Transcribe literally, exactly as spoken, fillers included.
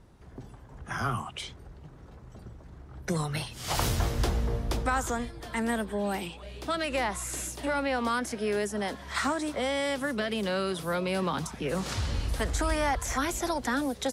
Ouch. Blow me. Rosalind, I met a boy. Let me guess. Romeo Montague, isn't it? Howdy. Everybody knows Romeo Montague. But Juliet, why settle down with just